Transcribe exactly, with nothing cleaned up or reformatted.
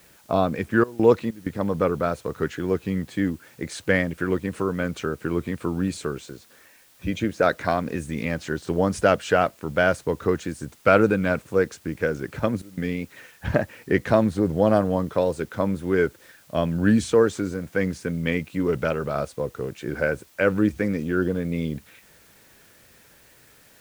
Um, if you're looking to become a better basketball coach, you're looking to expand, if you're looking for a mentor, if you're looking for resources, teach hoops dot com is the answer. It's the one-stop shop for basketball coaches. It's better than Netflix because it comes with me. It comes with one-on-one calls. It comes with um, resources and things to make you a better basketball coach. It has everything that you're going to need